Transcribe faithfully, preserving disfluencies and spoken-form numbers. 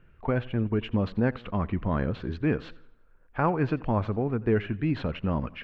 question which must next occupy us is this: how is it possible that there should be such knowledge?